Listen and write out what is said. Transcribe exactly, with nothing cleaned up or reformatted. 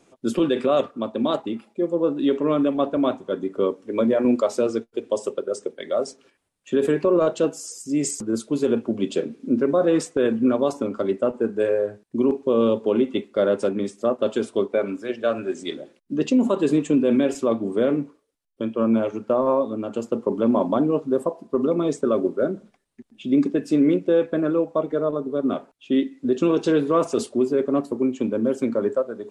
destul de clar matematic că e o, e o problemă de matematică, adică primăria nu încasează cât poate să plătească pe gaz. Și referitor la ce ați zis de scuzele publice, întrebarea este dumneavoastră în calitate de grup politic care ați administrat acest coltern zeci de ani de zile. De ce nu faceți niciun demers la guvern pentru a ne ajuta în această problemă a banilor? De fapt, problema este la guvern și din câte țin minte, P N L-ul parcă era la guvernare. Și de ce nu vă cereți dumneavoastră scuze că n-ați făcut niciun demers în calitate de